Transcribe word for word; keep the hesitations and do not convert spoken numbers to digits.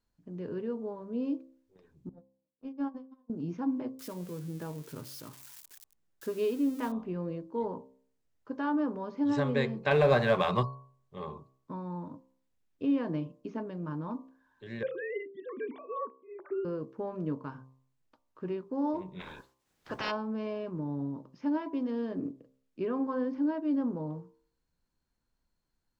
근데 의료보험이 뭐 일 년에 한 이, 삼백 정도 든다고 들었어. 그게 일 인당 아, 비용이고, 그 다음에 뭐 이, 삼백 생활비는, 달러가 아니라 만 원? 어, 어, 일 년에 이, 삼백만 원? 일 년. 그 보험료가. 음, 그리고 음. 그 다음에 뭐 생활비는, 이런 거는 생활비는 뭐